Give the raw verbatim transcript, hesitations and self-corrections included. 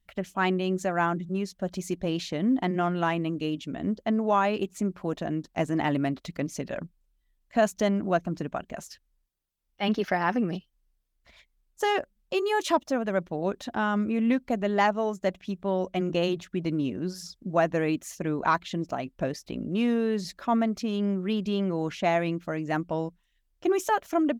kind of findings around news participation and online engagement and why it's important as an element to consider. Kirsten, welcome to the podcast. Thank you for having me. So in your chapter of the report, um, you look at the levels that people engage with the news, whether it's through actions like posting news, commenting, reading, or sharing, for example. Can we start from the